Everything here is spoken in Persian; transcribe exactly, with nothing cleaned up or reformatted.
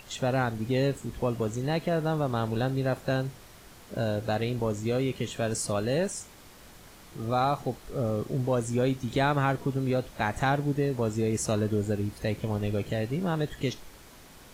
هیچ برای همدیگه فوتبال بازی نکردن و معمولا میرفتن برای این بازی ها یک کشور ثالث و خب اون بازی های دیگه هم هر کدوم یا تو قطر بوده، بازی های سال دو هزار و هفده که ما نگاه کردیم همه تو کشور